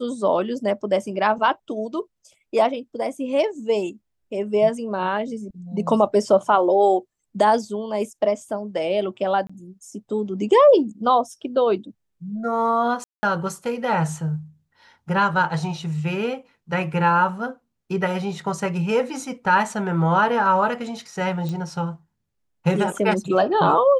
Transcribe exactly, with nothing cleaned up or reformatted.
nossos olhos, né, pudessem gravar tudo e a gente pudesse rever, rever as imagens de como a pessoa falou, dar zoom na expressão dela, o que ela disse, tudo. Diga aí, nossa, que doido. Nossa, gostei dessa. Grava, a gente vê, daí grava, e daí a gente consegue revisitar essa memória a hora que a gente quiser, imagina só. Rever- Ia ser Porque muito assim, legal.